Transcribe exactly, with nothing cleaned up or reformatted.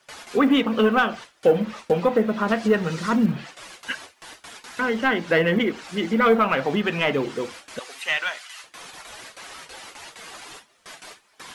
อุ้ยพี่บังเอิญมากผมผมก็เป็นสภานักเรียนเหมือนกันใช่ใช่ไหนไหนพี่พี่พี่เล่าให้ฟังหน่อยของพี่เป็นไงเดี๋ยวเดี๋ยวเดี๋ยวผมแชร์ด้วย